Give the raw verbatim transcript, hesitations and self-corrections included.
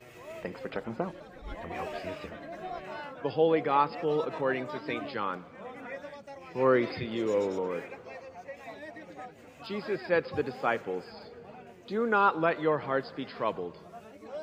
Thanks for checking us out, and we hope to see you soon. The Holy Gospel according to Saint John. Glory to you, O Lord. Jesus said to the disciples, "Do not let your hearts be troubled.